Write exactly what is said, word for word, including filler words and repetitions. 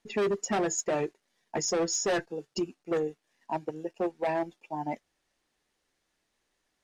Through the telescope, I saw a circle of deep blue and the little round planet.